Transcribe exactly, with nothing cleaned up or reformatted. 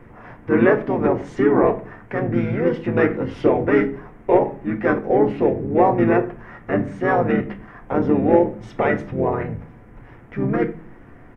The leftover syrup can be used to make a sorbet, or you can also warm it up and serve it as a warm spiced wine. To make